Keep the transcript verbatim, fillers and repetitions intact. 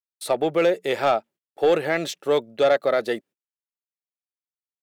ସବୁବେଳେ ଏହା ଫୋରହ୍ୟାଣ୍ଡ ଷ୍ଟ୍ରୋକ୍ ଦ୍ୱାରା କରାଯାଇ